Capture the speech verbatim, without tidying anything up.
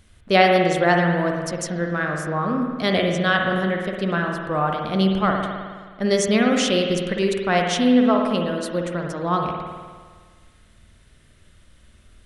The island is rather more than six hundred miles long, and it is not one hundred fifty miles broad in any part, and this narrow shape is produced by a chain of volcanoes which runs along it.